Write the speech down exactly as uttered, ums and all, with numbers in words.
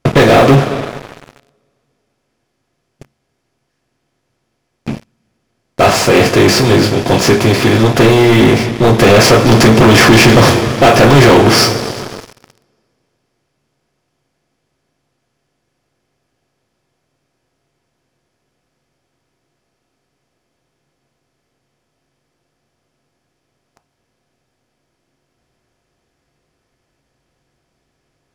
pegado. Tá certo, é isso mesmo. Quando você tem filho não tem, não tem essa, não tem por onde fugir não. Até nos jogos.